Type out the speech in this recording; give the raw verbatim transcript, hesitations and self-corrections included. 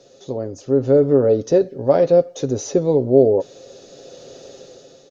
influence reverberated right up to the Civil War.